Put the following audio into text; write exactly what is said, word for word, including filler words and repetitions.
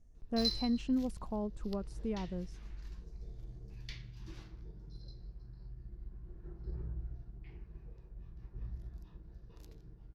Their attention was called towards the others.